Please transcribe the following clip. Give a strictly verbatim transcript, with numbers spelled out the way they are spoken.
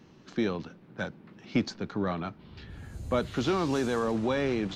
field that heats the corona. But presumably there are waves